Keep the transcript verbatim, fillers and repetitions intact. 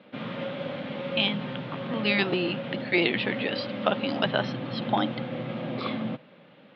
And clearly the creators are just fucking with us at this point.